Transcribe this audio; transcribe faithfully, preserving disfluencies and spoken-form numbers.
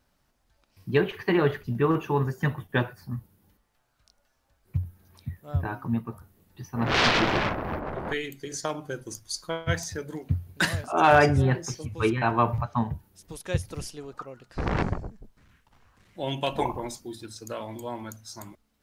Девочка-тарелочка, тебе лучше вон за стенку спрятаться. А. Так, у меня пока персонаж. Ты, ты сам-то это спускайся, друг. А, нет, спасибо, я вам потом. Спускайся, трусливый кролик. Он потом к вам спустится, да, он вам это самое.